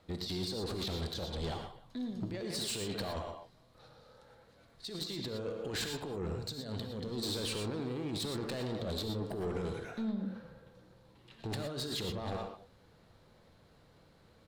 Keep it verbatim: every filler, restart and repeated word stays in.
你的节奏非常的重要。嗯，不要一直追高。记不记得我说过了？这两天我都一直在说，那个元宇宙的概念短线都过热了。嗯，你看二四九八